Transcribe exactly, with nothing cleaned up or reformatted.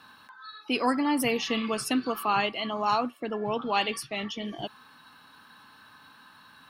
The organization was simplified and allowed for the worldwide expansion of